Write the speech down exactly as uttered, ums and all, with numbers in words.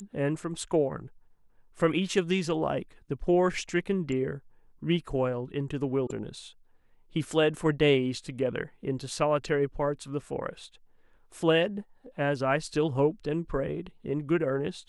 and from scorn. From each of these alike, the poor stricken deer recoiled into the wilderness. He fled for days together into solitary parts of the forest. Fled, as I still hoped and prayed, in good earnest,